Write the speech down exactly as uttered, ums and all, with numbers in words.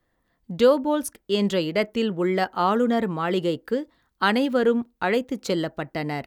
Tobolsk என்ற இடத்தில் உள்ள ஆளுநர் மாளிகைக்கு அனைவரும் அழைத்துச் செல்லப்பட்டனர்.